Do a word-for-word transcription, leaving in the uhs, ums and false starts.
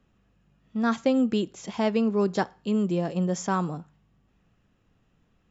nothing beats having Rojak India in the summer